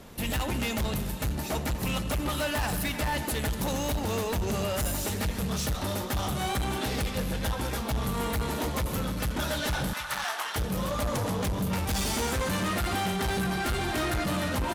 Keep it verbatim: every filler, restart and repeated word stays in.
تناولني موت حبك في القلب مغلاه في ذات القوة شكلك ما شاء الله ليلة تناول موت حبك في القلب مغلاه